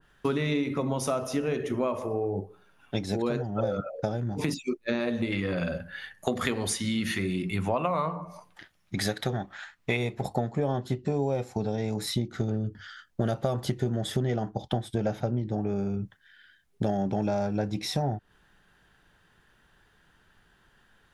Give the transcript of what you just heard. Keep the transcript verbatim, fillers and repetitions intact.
Le soleil commence à attirer, tu vois, faut, faut être Exactement, ouais, carrément. professionnel et euh, compréhensif et, et voilà, hein. Exactement. Et pour conclure un petit peu, ouais, faudrait aussi que on n'a pas un petit peu mentionné l'importance de la famille dans le dans dans la l'addiction.